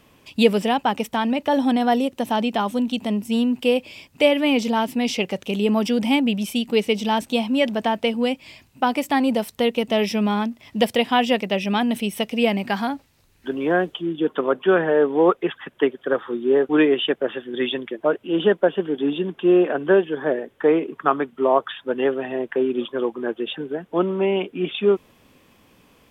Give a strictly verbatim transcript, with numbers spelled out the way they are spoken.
ये वज़रा पाकिस्तान में कल होने वाली इक़्तिसादी ताउन की तंजीम के तेरहवें इजलास में शिरकत के लिए मौजूद हैं। बी बी सी को इस इजलास की अहमियत बताते हुए पाकिस्तानी दफ्तर के तर्जुमान दफ्तर खारजा के तर्जुमान नफीस सकरिया ने कहा, दुनिया की जो तवज्जो है वो इस खित्ते की तरफ हुई है, पूरे एशिया पैसिफिक रीजन के, और एशिया पैसिफिक रीजन के अंदर जो है कई इकोनॉमिक ब्लॉक्स बने हुए हैं, कई रीजनल ऑर्गेनाइजेशंस हैं, उनमें ईसीओ